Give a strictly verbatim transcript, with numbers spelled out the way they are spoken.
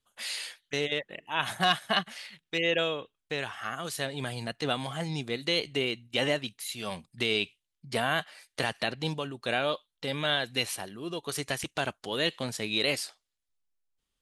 Pero, ajá, pero, pero, ajá, o sea, imagínate, vamos al nivel de, de, ya de adicción, de ya tratar de involucrar temas de salud o cositas así para poder conseguir eso.